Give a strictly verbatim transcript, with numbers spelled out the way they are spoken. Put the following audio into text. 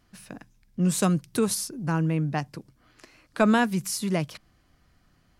Nous sommes tous dans le même bateau. Comment vis-tu la crise?